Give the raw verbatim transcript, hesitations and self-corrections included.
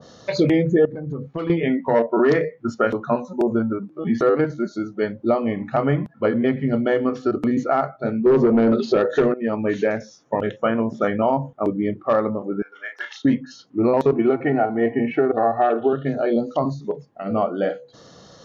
again taken to fully incorporate the special constables into the police service. This has been long in coming by making amendments to the Police Act, and those amendments are currently on my desk for my final sign-off and will be in Parliament within the next six weeks. We'll also be looking at making sure that our hard-working island constables are not left